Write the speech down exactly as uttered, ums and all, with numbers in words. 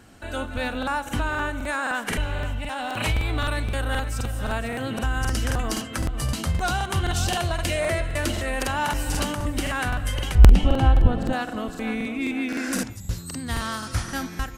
Per la spagna, rimane in terrazzo a fare il bagno con una scella che pianterà sogna in quell'acqua Chernobyl.